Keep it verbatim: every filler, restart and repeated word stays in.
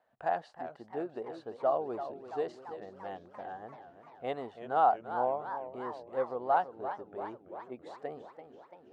capacity to do this has always existed in mankind, and is not, nor is ever likely to be, extinct.